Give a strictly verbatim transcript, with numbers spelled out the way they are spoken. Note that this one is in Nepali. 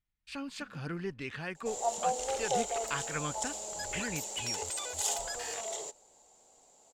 संशकहरूले देखाएको अत्यधिक आक्रामकता घृणित थियो।